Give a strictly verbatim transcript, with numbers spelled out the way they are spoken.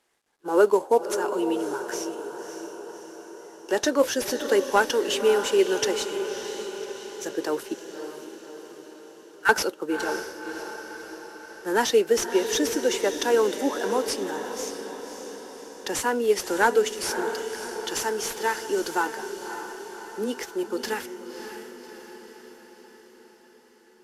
małego chłopca o imieniu Maxi. Dlaczego wszyscy tutaj płaczą i śmieją się jednocześnie? Zapytał Filip. Max odpowiedział. Na naszej wyspie wszyscy doświadczają dwóch emocji naraz. Czasami jest to radość i smutek, czasami strach i odwaga. Nikt nie potrafi